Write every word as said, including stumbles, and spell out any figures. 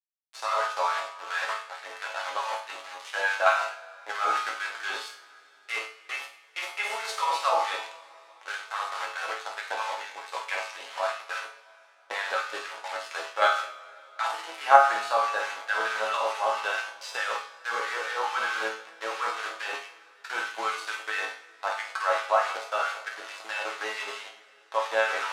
so trying for me. I think a lot of people share that emotion because it, it, it, it always got something that comes from it, which I think a lot of people sort of get me right and they end up different, honestly. But I think if you had been something, there would have been a lot of wonder still. It would, it, it would have been, it would have been, could, would have been like a great likeness, because it's never really got going.